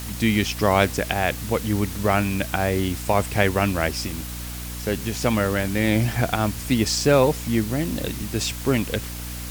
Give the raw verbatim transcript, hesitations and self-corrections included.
do your strides at what you would run a five K run race in. So just somewhere around there. Um, for yourself, you ran the sprint at